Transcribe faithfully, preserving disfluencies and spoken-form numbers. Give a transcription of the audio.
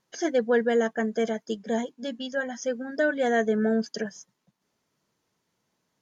Se devuelve a la cantera Tigray debido a la segunda oleada de monstruos.